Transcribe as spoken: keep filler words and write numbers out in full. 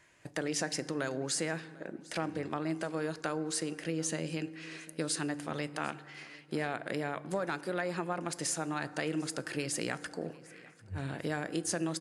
että lisäksi tulee uusia. Trumpin valinta voi johtaa uusiin kriiseihin, jos hänet valitaan. Ja, ja voidaan kyllä ihan varmasti sanoa, että ilmastokriisi jatkuu. Ja itse nostan